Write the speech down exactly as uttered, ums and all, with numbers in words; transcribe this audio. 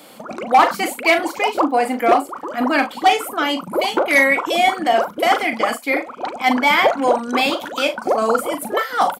Watch this demonstration, boys and girls. I'm going to place my finger in the feather duster, and that will make it close its mouth.